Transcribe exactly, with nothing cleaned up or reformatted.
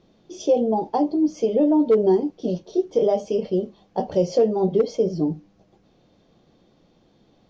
Officiellement annoncé le lendemain qu'il quitte la série après seulement deux saisons.